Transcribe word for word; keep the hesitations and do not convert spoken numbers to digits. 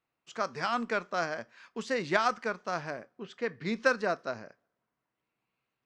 اس کا دھیان کرتا ہے، اسے یاد کرتا ہے، اس کے بھیتر جاتا ہے،